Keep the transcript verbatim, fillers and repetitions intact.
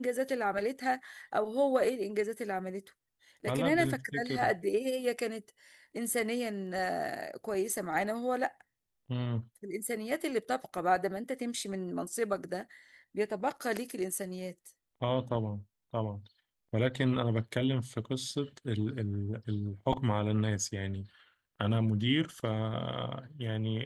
الإنجازات اللي عملتها أو هو إيه الإنجازات اللي عملته. لكن هل أنا فاكرة لها تفتكر؟ قد إيه هي كانت إنسانيا آه، كويسة معانا وهو لأ. مم. الإنسانيات اللي بتبقى بعد ما أنت تمشي من منصبك ده، بيتبقى ليك الإنسانيات. اه طبعا، طبعا. ولكن انا بتكلم في قصة ال ال الحكم على الناس يعني. انا مدير، ف يعني